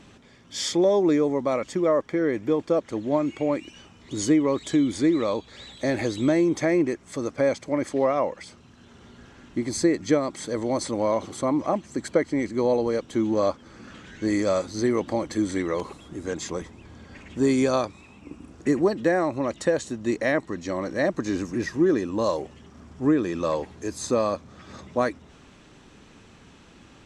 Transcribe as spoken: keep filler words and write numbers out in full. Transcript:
slowly over about a two hour period built up to one point zero two zero and has maintained it for the past twenty-four hours. You can see it jumps every once in a while, so I'm, I'm expecting it to go all the way up to uh, the uh, zero point two zero eventually. The uh, it went down when I tested the amperage on it. The amperage is, is really low, really low. It's uh, like